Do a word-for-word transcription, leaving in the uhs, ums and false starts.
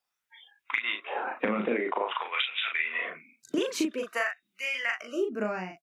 Quindi è una materia che conosco abbastanza bene. L'incipit del libro è: